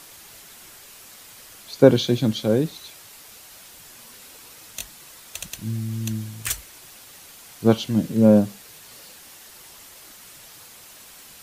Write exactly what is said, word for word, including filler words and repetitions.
cztery sześćdziesiąt sześć. Hmm. Zobaczmy ile